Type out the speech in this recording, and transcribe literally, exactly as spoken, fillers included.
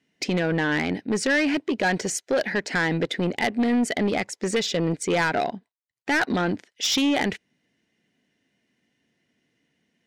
In nineteen oh nine, Missouri had begun to split her time between Edmonds and the Exposition in Seattle. That month, she and